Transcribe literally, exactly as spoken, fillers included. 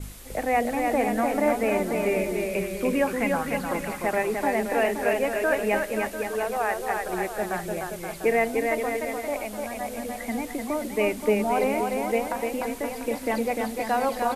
Realmente el nombre del de estudio Genomes, porque se realiza dentro del proyecto y así vinculado al, al proyecto también. Y realmente consiste en un análisis genético de tumores de pacientes que se han diagnosticado con